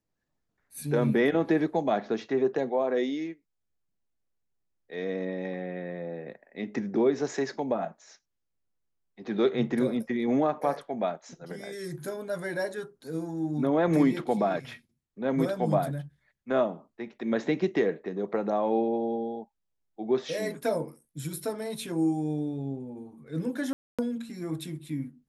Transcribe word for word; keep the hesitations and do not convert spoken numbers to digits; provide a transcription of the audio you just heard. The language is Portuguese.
Sim. Também não teve combate. Então a gente teve até agora aí é, entre dois a seis combates. Entre, dois, entre, Então, entre um a quatro combates, na verdade. que, então na verdade, eu, eu Não é teria muito que. combate. Não é Não muito é muito, combate. né? Não, tem que ter, mas tem que ter, entendeu? Para dar o, o É, gostinho. então, justamente, o... eu nunca joguei um que eu tive que